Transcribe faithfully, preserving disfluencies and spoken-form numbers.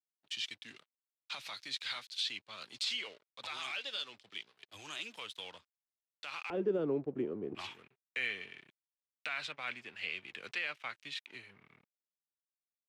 eksotiske dyr, har faktisk haft zebraen i ti år, og der har aldrig været nogen problemer med det. Og hun har ingen brystvorter? Der har aldrig været nogen problemer med det. Øh, der er så bare lige den have i det, og det er faktisk... Øh,